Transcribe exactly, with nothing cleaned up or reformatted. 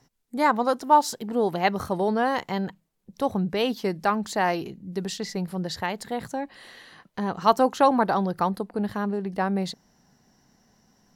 Ja, want het was, ik bedoel, we hebben gewonnen en toch een beetje dankzij de beslissing van de scheidsrechter. Uh, had ook zomaar de andere kant op kunnen gaan, wil ik daarmee zeggen.